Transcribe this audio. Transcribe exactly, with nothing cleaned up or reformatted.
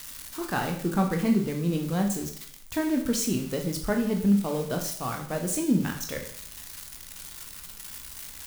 Hawkeye, who comprehended their meaning glances, turned and perceived that his party had been followed thus far by the singing master.